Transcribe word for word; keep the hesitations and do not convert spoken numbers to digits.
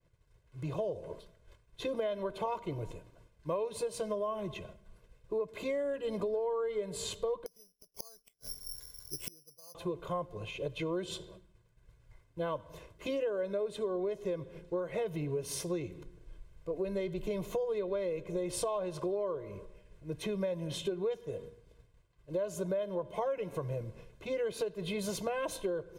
Behold, two men were talking with him, Moses and Elijah, who appeared in glory and spoke of his departure, which he was about to accomplish at Jerusalem. Now, Peter and those who were with him were heavy with sleep. But when they became fully awake, they saw his glory and the two men who stood with him. And as the men were parting from him, Peter said to Jesus, Master,